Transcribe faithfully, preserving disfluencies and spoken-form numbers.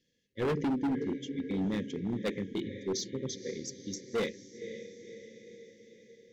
Everything vintage we can imagine that can fit into a small space is there.